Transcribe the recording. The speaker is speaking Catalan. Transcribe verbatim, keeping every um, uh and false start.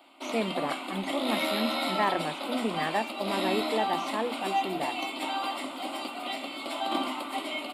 s'empra en formacions d'armes combinades com a vehicle d'assalt pels soldats.